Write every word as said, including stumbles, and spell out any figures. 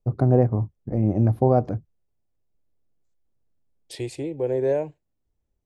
los cangrejos, en, en la fogata. Sí, sí, buena idea.